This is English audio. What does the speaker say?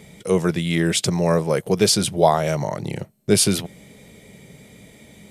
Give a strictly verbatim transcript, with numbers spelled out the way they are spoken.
over the years to more of like, well, this is why I'm on you. This is